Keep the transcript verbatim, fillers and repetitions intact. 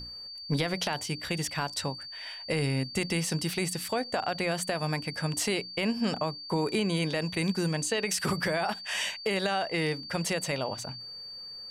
Jeg vil klar til kritisk hard talk. Det er det, som de fleste frygter, og det er også der, hvor man kan komme til enten at gå ind i en eller anden blindgyde, man selv ikke skulle gøre, eller øh, komme til at tale over sig.